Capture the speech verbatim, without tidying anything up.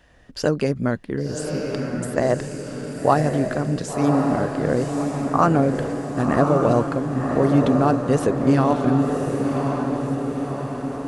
So gave Mercury a seat and said, "Why have you come to see me, Mercury? Honored and ever welcome, for you do not visit me often."